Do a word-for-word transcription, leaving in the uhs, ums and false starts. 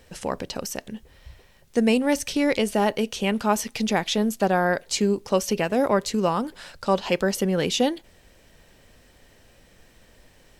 for Pitocin. The main risk here is that it can cause contractions that are too close together or too long, called hyperstimulation.